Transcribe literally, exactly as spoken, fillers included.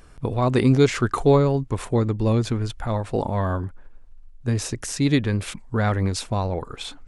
But while the English recoiled before the blows of his powerful arm, they succeeded in routing his followers.